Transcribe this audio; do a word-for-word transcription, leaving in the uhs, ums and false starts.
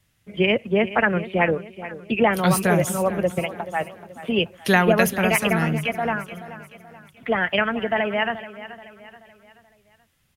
Ja, ja és per anunciar-ho. I clar, no ho vam poder, no ho vam poder fer l'any passat. Sí. Clar, ho t'has esperat era, era una miqueta la... Clar, era una miqueta la idea de...